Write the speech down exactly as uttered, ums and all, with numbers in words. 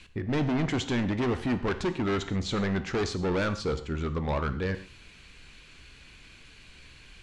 It may be interesting to give a few particulars concerning the traceable ancestors of the modern day.